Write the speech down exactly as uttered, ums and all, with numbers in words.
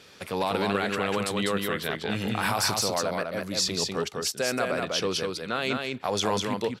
Like a lot of interaction when I went to New York, for example. I hustled so hard. I met every single person stand-up. I did shows every night. I was around people.